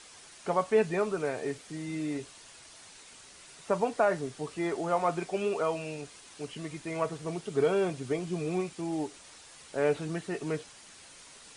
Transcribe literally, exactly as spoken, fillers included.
ficava perdendo, né, esse, essa vantagem, porque o Real Madrid, como é um, um time que tem uma torcida muito grande, vende muito, é, suas